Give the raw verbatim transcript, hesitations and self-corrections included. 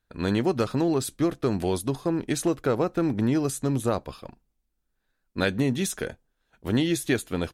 На него дохнуло спертым воздухом и сладковатым гнилостным запахом. На дне диска, в неестественных